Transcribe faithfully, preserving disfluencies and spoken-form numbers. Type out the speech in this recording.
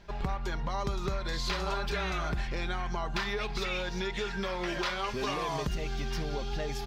Popping ballers of that Sean John, and all my real blood niggas know where I'm from. Let me take you to a place